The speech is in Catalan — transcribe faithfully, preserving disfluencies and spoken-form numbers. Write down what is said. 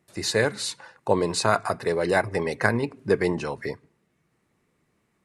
Pastissers començà a treballar de mecànic de ben jove.